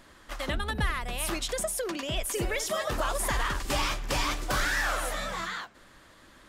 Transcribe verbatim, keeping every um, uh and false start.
Ito na mga mare. Switch na sa sulit. Silver Swan, wow, sarap! Get, get, wow! Sarap!